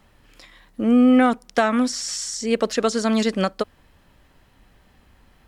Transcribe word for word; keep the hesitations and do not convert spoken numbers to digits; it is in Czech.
No, tam je potřeba se zaměřit na to,